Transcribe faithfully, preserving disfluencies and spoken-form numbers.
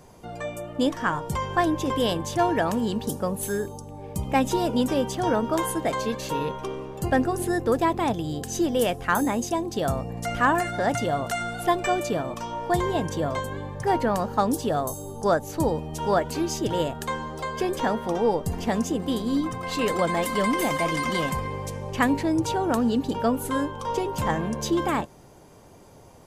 您致欢迎致电秋荣饮品公司，感谢您对秋荣公司的支持。本公司独家代理系列桃南香酒、桃儿和酒、三沟酒、婚宴酒、各种红酒、果醋、果汁系列。真诚服务、诚信第一是我们永远的理念。长春秋荣饮品公司真诚期待。